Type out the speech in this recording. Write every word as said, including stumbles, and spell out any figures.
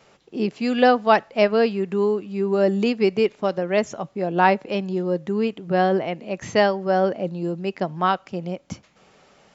If you love whatever you do, you will live with it for the rest of your life, and you will do it well and excel well, and you will make a mark in it.